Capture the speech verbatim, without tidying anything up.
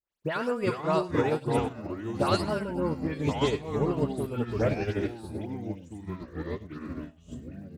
జ్ఞానం యొక్క ప్రయోజనం సాధారణంగా ఉపయోగించే మూల వస్తువులను కూడా నెరవేరుస్తుంది.